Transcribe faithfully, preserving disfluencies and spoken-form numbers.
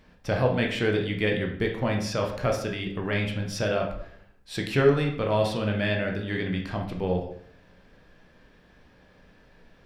to help make sure that you get your Bitcoin self-custody arrangement set up securely, but also in a manner that you're going to be comfortable